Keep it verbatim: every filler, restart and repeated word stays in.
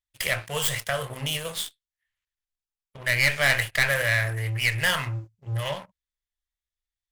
que apoya a Estados Unidos, una guerra a la escala de, de Vietnam, ¿no?